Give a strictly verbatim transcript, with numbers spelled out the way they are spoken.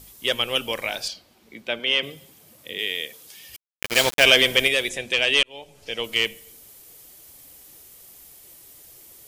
y a Manuel Borrás. Y también eh, tendríamos que dar la bienvenida a Vicente Gallego, pero que